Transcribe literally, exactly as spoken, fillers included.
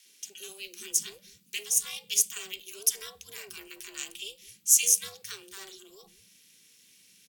ठुक्लौरी भन्छन् व्यवसाय विस्तार योजना पूरा गर्नका लागि सिजनल कामदारहरू